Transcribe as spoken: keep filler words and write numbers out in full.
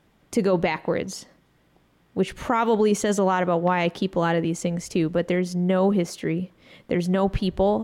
to go backwards, which probably says a lot about why I keep a lot of these things too. But there's no history. There's no people.